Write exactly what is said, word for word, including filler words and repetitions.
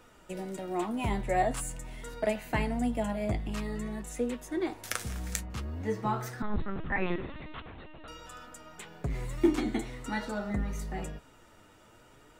gave him the wrong address, but I finally got it, and let's see what's in it. This box comes from France. Much love and respect.